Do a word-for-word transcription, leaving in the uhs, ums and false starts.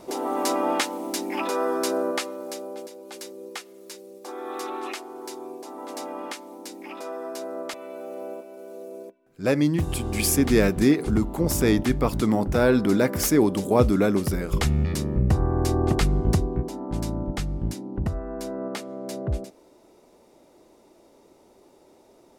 La minute du C D A D, le Conseil départemental de l'accès aux droits de la Lozère.